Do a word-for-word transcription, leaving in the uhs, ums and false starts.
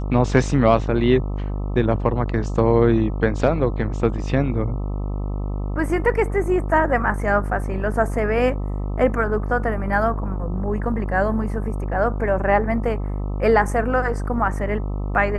no sé si me va a salir de la forma que estoy pensando, que me estás diciendo. Pues siento que este sí está demasiado fácil, o sea, se ve el producto terminado como muy complicado, muy sofisticado, pero realmente el hacerlo es como hacer el pie